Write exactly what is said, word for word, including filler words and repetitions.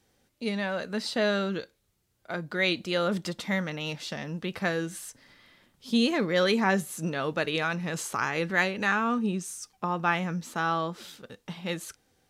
You know, this showed a great deal of determination because he really has nobody on his side right now. He's all by himself. His